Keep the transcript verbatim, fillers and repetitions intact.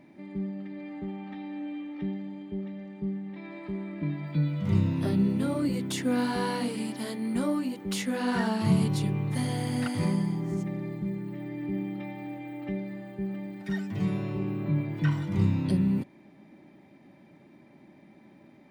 I know you tried, I know you tried your best. And